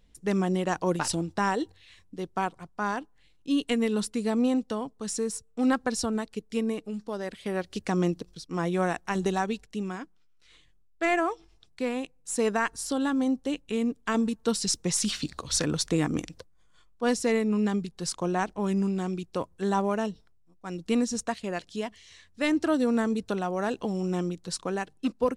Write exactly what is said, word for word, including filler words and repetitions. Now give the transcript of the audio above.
de manera horizontal, par. de par a par. Y en el hostigamiento, pues es una persona que tiene un poder jerárquicamente pues, mayor al de la víctima, pero que se da solamente en ámbitos específicos el hostigamiento. Puede ser en un ámbito escolar o en un ámbito laboral. Cuando tienes esta jerarquía dentro de un ámbito laboral o un ámbito escolar. ¿Y por